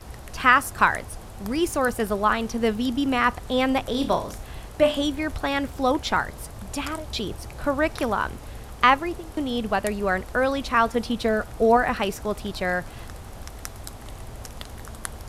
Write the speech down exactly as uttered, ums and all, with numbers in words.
Task cards, resources aligned to the V B map and the A B L S, behavior plan flowcharts, data sheets, curriculum, everything you need whether you are an early childhood teacher or a high school teacher.